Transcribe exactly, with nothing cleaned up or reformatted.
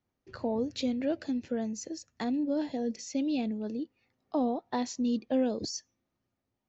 called general conferences and were held semi-annually or as need arose.